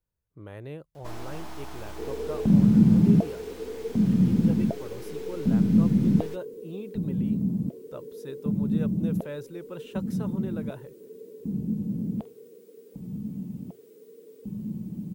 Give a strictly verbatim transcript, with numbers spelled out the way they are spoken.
मैंने ऑनलाइन एक लैपटॉप का ऑर्डर तो दे दिया, लेकिन जब एक पड़ोसी को लैपटॉप की जगह ईंट मिली, तब से तो मुझे अपने फैसले पर शक सा होने लगा है।